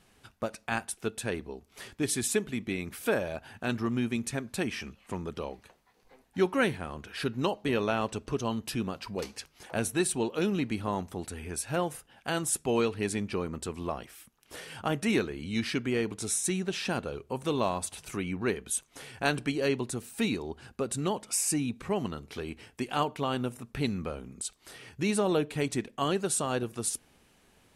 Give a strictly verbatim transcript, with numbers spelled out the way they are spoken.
but at the table. This is simply being fair and removing temptation from the dog. Your greyhound should not be allowed to put on too much weight, as this will only be harmful to his health and spoil his enjoyment of life. Ideally, you should be able to see the shadow of the last three ribs, and be able to feel, but not see prominently, the outline of the pin bones. These are located either side of the